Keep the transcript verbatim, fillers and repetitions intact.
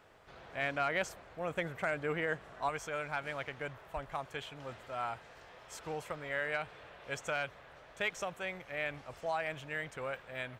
And uh, I guess one of the things we're trying to do here, obviously other than having like a good fun competition with uh, schools from the area, is to take something and apply engineering to it and